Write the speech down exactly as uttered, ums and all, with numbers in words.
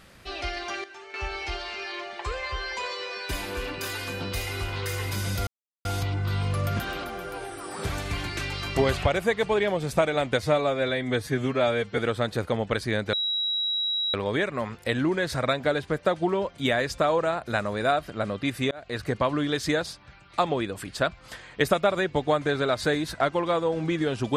Pues parece que podríamos estar en la antesala de la investidura de Pedro Sánchez como presidente del Gobierno. El lunes arranca el espectáculo y a esta hora la novedad, la noticia, es que Pablo Iglesias ha movido ficha. Esta tarde, poco antes de las seis, ha colgado un vídeo en su cuenta